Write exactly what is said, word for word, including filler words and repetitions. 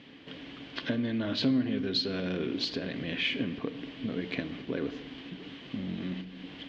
And then uh, somewhere in here there's a static mesh input that we can play with. Mm.